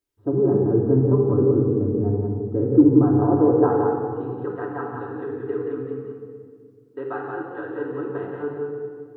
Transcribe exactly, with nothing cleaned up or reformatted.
Sống lại thời gian tốt bởi sự nhẹ nhàng, để chung mà nó đem lại khiến cho cả năm lẫn lượt đều đều để bạn trở nên mới mẻ hơn.